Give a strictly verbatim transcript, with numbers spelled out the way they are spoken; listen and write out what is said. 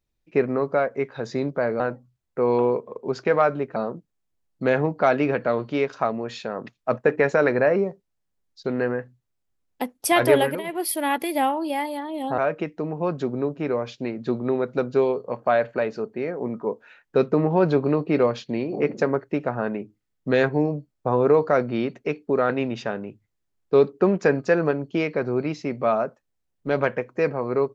किरणों का एक हसीन पैगाम। तो उसके बाद लिखा, मैं हूँ काली घटाओं की एक खामोश शाम। अब तक कैसा लग रहा है ये सुनने में? अच्छा तो आगे लग रहा बोलूं? है, बस सुनाते जाओ या या या हाँ, कि तुम हो जुगनू की रोशनी, जुगनू मतलब जो फायर फ्लाइज होती है उनको। तो तुम हो जुगनू की रोशनी, एक चमकती कहानी। मैं हूँ भंवरों का गीत, एक पुरानी निशानी। तो तुम चंचल मन की एक अधूरी सी बात, मैं भटकते भंवरों